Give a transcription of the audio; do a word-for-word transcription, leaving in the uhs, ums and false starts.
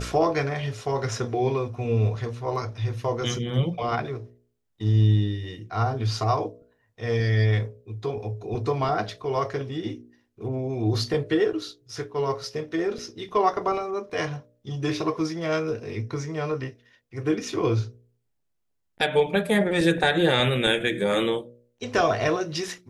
Refoga, né, refoga a cebola com refoga refoga a cebola com Uhum. alho e alho, sal, eh, o to o tomate, coloca ali o os temperos, você coloca os temperos e coloca a banana da terra e deixa ela cozinhando eh, cozinhando ali. Fica delicioso. É bom pra quem é vegetariano, né? Vegano. Então, ela disse